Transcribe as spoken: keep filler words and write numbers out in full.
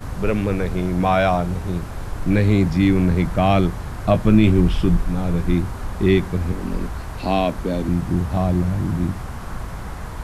ब्रह्म नहीं, माया नहीं, नहीं जीव नहीं काल, अपनी ही शुद्ध ना रही। एक है मन हा प्यारी दुहा लाल दी।